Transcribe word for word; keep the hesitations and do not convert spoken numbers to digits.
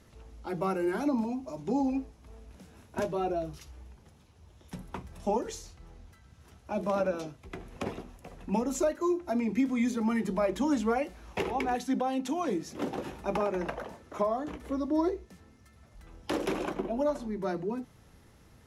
I bought an animal, a bull. I bought a horse. I bought a motorcycle. I mean, people use their money to buy toys, right? Well, I'm actually buying toys. I bought a car for the boy. And what else did we buy, boy?